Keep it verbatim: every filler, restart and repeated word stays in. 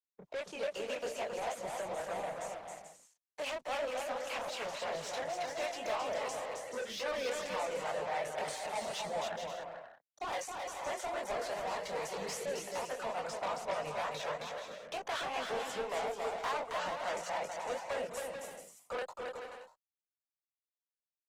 fifty to eighty percent less than some friends. They have body self-capture shows starting at fifty dollars. Luxurious quality leather bags and so much more. Plus, Prince only works with factories that use safe, ethical, and responsible manufacturing. Get the high-end goods you love without the high price tags with Prince.